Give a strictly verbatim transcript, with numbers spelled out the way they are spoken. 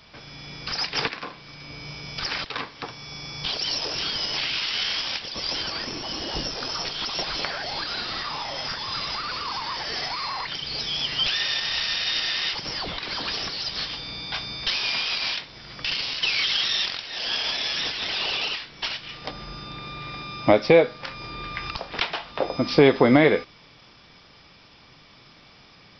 That's it. Let's see if we made it.